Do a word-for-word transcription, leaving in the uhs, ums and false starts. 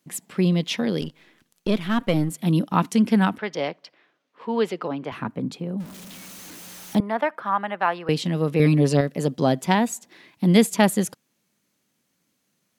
prematurely. It happens, and you often cannot predict who is it going to happen to. Another common evaluation of ovarian reserve is a blood test, and this test is